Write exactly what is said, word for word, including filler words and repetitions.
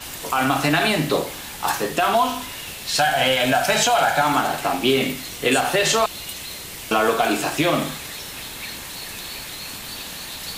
Almacenamiento. Aceptamos el acceso a la cámara también. El acceso a la localización.